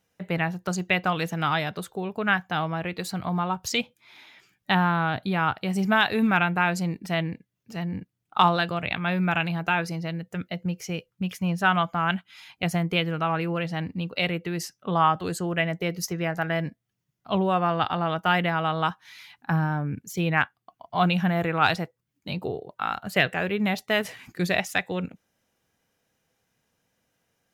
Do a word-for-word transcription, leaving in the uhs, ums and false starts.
pidän se tosi petollisena ajatuskulkuna, että oma yritys on oma lapsi. Ää, ja, ja siis mä ymmärrän täysin sen, sen allegorian. Mä ymmärrän ihan täysin sen, että, että miksi, miksi niin sanotaan. Ja sen tietyllä tavalla juuri sen niin kuin erityislaatuisuuden ja tietysti vielä tälleen luovalla alalla, taidealalla äm, siinä on ihan erilaiset niin kuin, äh, selkäydinnesteet kyseessä kuin